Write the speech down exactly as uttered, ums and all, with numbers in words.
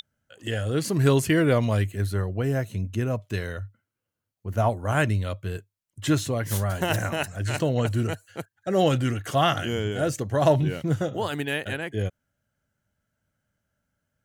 Yeah, there's some hills here that I'm like, "Is there a way I can get up there without riding up it, just so I can ride down?" I just don't wanna do the I don't wanna do the climb. Yeah, yeah. That's the problem. Yeah. Well, I mean, and I yeah.